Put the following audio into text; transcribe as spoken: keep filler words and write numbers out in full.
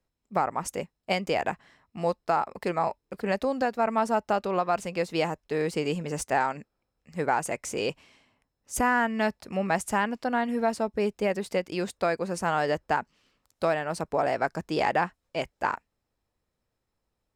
varmasti, en tiedä. Mutta kyllä, mä, kyllä ne tunteet varmaan saattaa tulla, varsinkin jos viehättyy siitä ihmisestä ja on hyvää seksiä. Säännöt, mun mielestä säännöt on aina hyvä sopia tietysti, että just toi kun sä sanoit, että toinen osapuoli ei vaikka tiedä, että